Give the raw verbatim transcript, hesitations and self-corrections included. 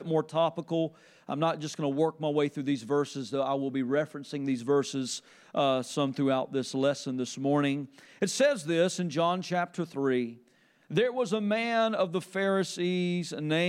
more topical. I'm not just going to work my way through these verses, though I will be referencing these verses uh, some throughout this lesson this morning. It says this in John chapter three. There was a man of the Pharisees named